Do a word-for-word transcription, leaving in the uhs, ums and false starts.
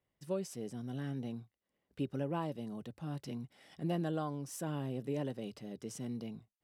Voices on the landing, people arriving or departing, and then the long sigh of the elevator descending.